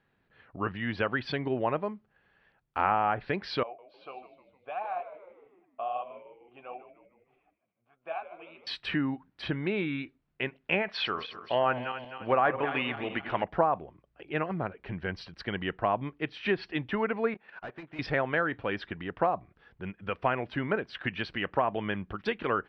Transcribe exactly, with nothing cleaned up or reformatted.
reviews every single one of them? Uh, I think so. So that, um, you know, that leads to, to me, an answer on what I believe will become a problem. You know, I'm not convinced it's going to be a problem. It's just intuitively, I think these Hail Mary plays could be a problem. The, the final two minutes could just be a problem in particular